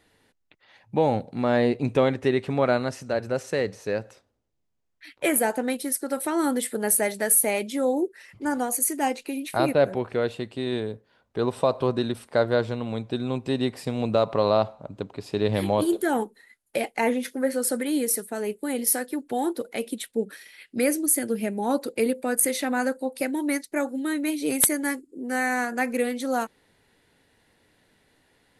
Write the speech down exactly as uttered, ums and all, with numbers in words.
Bom, mas então ele teria que morar na cidade da sede, certo? Exatamente isso que eu tô falando, tipo, na cidade da sede ou na nossa cidade que a gente Ah, tá, é fica. porque eu achei que pelo fator dele ficar viajando muito, ele não teria que se mudar pra lá, até porque seria remoto. Então, é, a gente conversou sobre isso, eu falei com ele, só que o ponto é que, tipo, mesmo sendo remoto, ele pode ser chamado a qualquer momento para alguma emergência na, na, na grande lá.